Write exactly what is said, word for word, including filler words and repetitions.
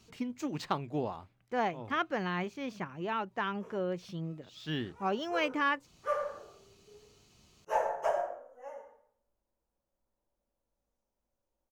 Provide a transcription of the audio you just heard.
听驻唱过啊。对、哦、他本来是想要当歌星的，是哦，因为他